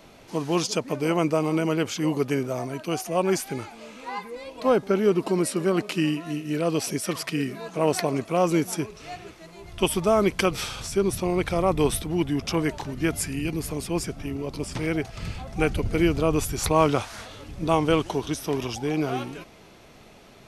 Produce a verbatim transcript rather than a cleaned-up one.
Od Božića pa do Jovandana nema ljepših u godini dana i to je stvarno istina. To je period u kome su veliki i radosni srpski pravoslavni praznici. To su dani kad se jednostavno neka radost budi u čovjeku, u djeci i jednostavno se osjeti u atmosferi da je to period radosti, slavlja, dan velikog Hristovog rođenja.